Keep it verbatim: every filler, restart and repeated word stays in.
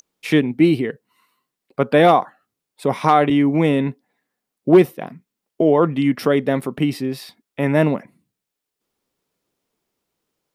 shouldn't be here, but they are. So how do you win with them? Or do you trade them for pieces and then win?